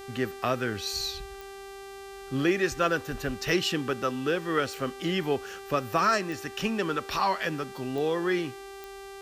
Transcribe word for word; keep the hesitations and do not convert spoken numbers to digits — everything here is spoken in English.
give others. Lead us not into temptation, but deliver us from evil. For thine is the kingdom and the power and the glory